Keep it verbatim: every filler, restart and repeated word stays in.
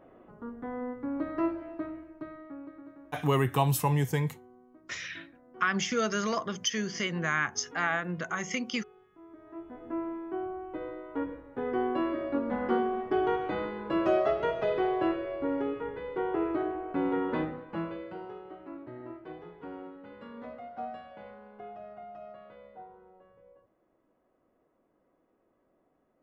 Where it comes from, you think? I'm sure there's a lot of truth in that, and I think you